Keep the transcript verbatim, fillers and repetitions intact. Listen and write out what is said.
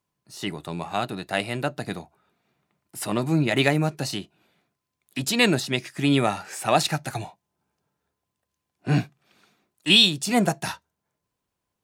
仕事もハードで大変だったけど、その分やりがいもあったし、一年の締めくくりにはふさわしかったかも。うん、いい一年だった。